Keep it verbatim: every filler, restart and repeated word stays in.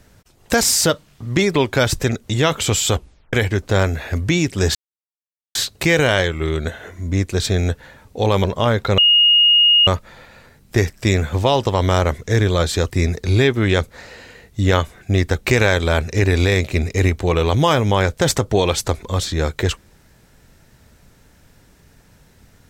Tässä Beatlecastin jaksossa perehdytään Beatles-keräilyyn. Beatlesin oleman aikana tehtiin valtava määrä erilaisia levyjä ja niitä keräillään edelleenkin eri puolilla maailmaa. Ja tästä puolesta asiaa keskustellaan